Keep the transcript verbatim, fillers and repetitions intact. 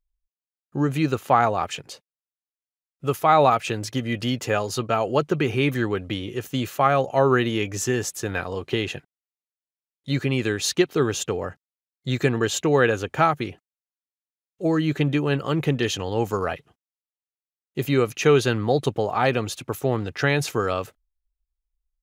Review the file options. The file options give you details about what the behavior would be if the file already exists in that location. You can either skip the restore, you can restore it as a copy, or you can do an unconditional overwrite. If you have chosen multiple items to perform the transfer of,